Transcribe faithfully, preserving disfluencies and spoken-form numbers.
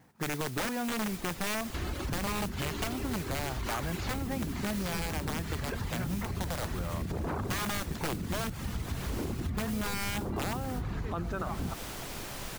그리고 노영현님께서 저는 대쌍둥이가 나는 평생 이편이야 라고 할 때가 가장 행복하더라고요. 하나, 둘, 셋. 이편이야. 아, 언제나.